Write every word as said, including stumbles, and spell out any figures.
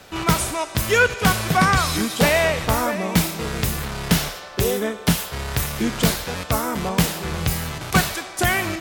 You dropped the bomb. You dropped the bomb on me, baby. You dropped the bomb on me.